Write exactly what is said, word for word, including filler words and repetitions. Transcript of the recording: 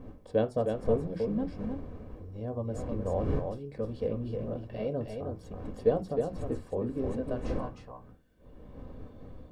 zweiundzwanzig Folgen schon? Ja, aber man es genau nimmt, glaube ich eigentlich einundzwanzig. Die zweiundzwanzigste Folge ist ja dann schon.